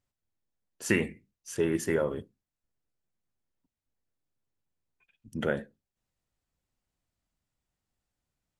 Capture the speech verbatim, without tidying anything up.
Sí, sí, sí, obvio. Re.